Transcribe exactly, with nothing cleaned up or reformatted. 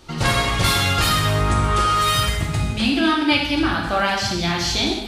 မင်္ဂလာမနက်ခင်းမှာသောရရှင်များရှင်